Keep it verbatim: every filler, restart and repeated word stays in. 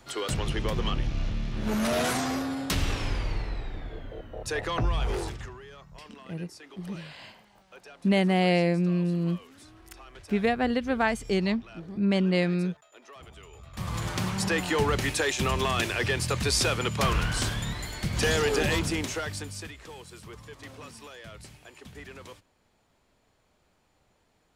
To us once we've got the money. Take on rivals in Korea, online and single player. Men øh, vi er ved at være lidt ved vejs ende, mm-hmm. men øh, stake your reputation online against up to seven opponents. Tear into eighteen tracks and city courses with fifty plus layouts and compete in over